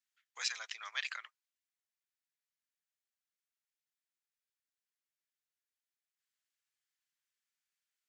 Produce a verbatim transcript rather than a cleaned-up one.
Pues en Latinoamérica, ¿no?